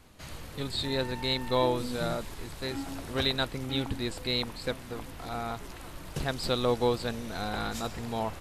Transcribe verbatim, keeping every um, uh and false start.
You'll see as the game goes, uh, there's really nothing new to this game except the uh, Temsa logos and uh, nothing more.